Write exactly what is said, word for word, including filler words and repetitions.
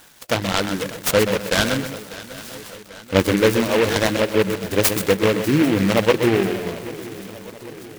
فاهم على الفايدة فعلا، لكن لازم اول حاجة اعملها دراسة الجدول دي، وان انا برضو